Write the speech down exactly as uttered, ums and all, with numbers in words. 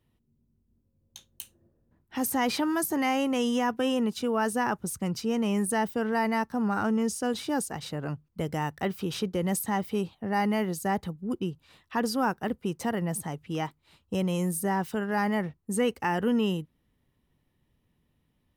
Hasashen masana yanayi ya bayyana cewa za a fuskanci yanayin zafin rana kan ma'aunin Celsius ashirin daga ƙarfe shida na safe ranar za ta buɗe har zuwa ƙarfe tara na safiya. Yanayin zafin ranar zai ƙaru ne